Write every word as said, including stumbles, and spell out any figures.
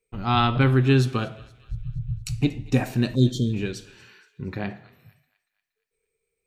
uh, beverages, but it definitely changes. Okay.